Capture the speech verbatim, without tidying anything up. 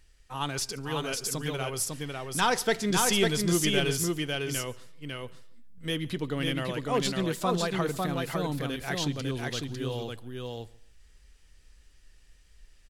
honest and real. Honest that, and something real that, that I was something that I was not expecting to not see expecting in this movie. That is movie that is you know you know. Maybe people going Maybe in are like, oh, it's just going to be a fun, lighthearted family film, but it actually deals with like real,